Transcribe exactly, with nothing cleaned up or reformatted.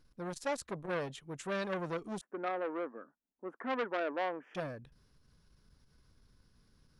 The Reseca Bridge, which ran over the Oospinala River, was covered by a long shed.